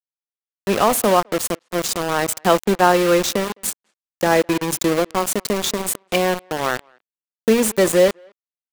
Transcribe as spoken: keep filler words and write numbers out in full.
We also offer some personalized health evaluations, diabetes doula consultations, and more. Please visit